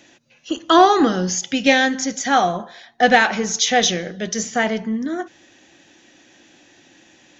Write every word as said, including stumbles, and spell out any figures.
He almost began to tell about his treasure, but decided not